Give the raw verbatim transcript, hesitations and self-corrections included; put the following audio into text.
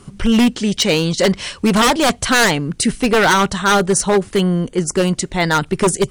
completely changed, and we've hardly had time to figure out how this whole thing is going to pan out, because it